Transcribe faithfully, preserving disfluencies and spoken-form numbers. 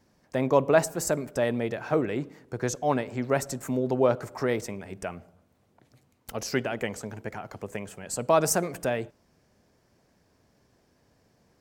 Then God blessed the seventh day and made it holy, because on it he rested from all the work of creating that he'd done. I'll just read that again because I'm going to pick out a couple of things from it. So by the seventh day,